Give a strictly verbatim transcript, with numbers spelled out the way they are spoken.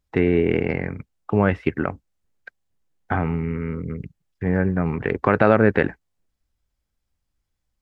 este, ¿cómo decirlo? Am, se me dio el nombre, cortador de tela.